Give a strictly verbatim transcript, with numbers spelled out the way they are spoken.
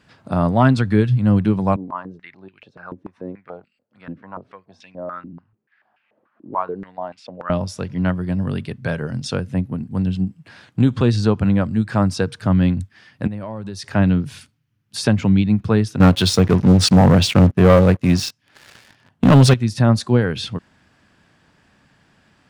Uh, lines are good. You know, we do have a lot of lines at Italy, which is a healthy thing. But again, if you're not focusing on why there are no lines somewhere else, like you're never going to really get better. And so I think when, when there's n- new places opening up, new concepts coming, and they are this kind of central meeting place, they're not just like a little small restaurant. They are like these, you know, almost like these town squares.